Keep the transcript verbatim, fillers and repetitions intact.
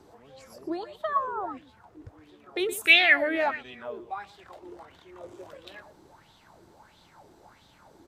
Squeeze them. Be scared. Hurry up.